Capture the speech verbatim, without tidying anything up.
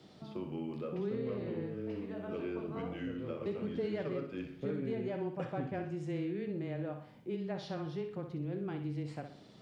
Sauveau, oui. Écoutez, il y avait, je veux dire, il y a mon papa qui en disait une, mais alors, il l'a changé continuellement. Il disait ça.